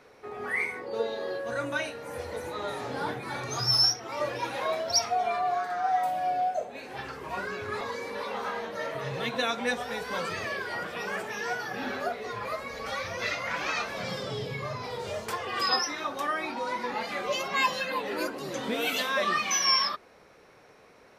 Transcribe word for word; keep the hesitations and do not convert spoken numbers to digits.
तो खुर्रम भाई make the ugliest face possible. Sophia, what are you doing? Be nice.